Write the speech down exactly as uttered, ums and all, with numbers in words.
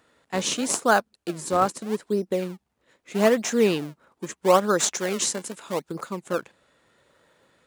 As she slept, exhausted with weeping, she had a dream which brought her a strange sense of hope and comfort.